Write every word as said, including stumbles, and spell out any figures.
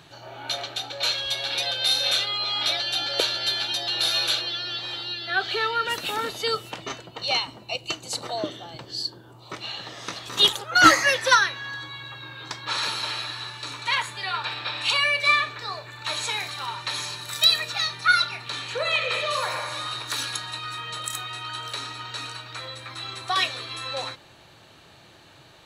Now can I wear my farm suit? Yeah, I think this qualifies. It's monster time! Mastodon, Pterodactyl, Triceratops, saber-tailed tiger, Tyrannosaurus. Finally, more.